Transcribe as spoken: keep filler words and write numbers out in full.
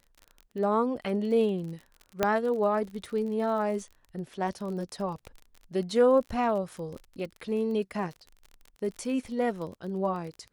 long and lean, rather wide between the eyes and flat on the top. The jaw powerful, yet cleanly cut. The teeth level and white.